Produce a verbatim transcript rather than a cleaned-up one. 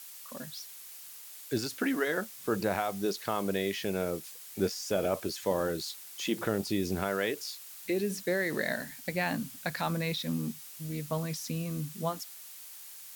of course. Is this pretty rare for to have this combination of this setup as far as cheap currencies and high rates? It is very rare. Again, a combination we've only seen once